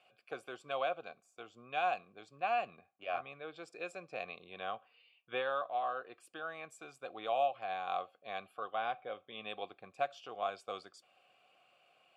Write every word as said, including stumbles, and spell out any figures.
because there's no evidence. There's none. There's none. Yeah. I mean, there just isn't any, you know. There are experiences that we all have, and for lack of being able to contextualize those experiences,